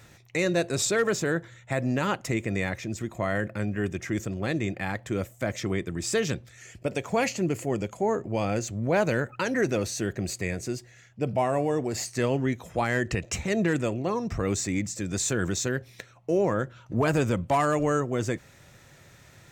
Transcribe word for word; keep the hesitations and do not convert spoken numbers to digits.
and that the servicer had not taken the actions required under the Truth in Lending Act to effectuate the rescission. But the question before the court was whether, under those circumstances, the borrower was still required to tender the loan proceeds to the servicer, or whether the borrower was